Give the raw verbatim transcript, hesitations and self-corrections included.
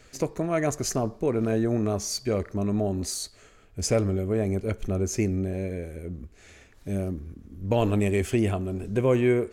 Stockholm var ganska snabbt på det när Jonas Björkman och Måns Zelmerlöw och gänget öppnade sin eh, eh, bana nere i Frihamnen. Det var ju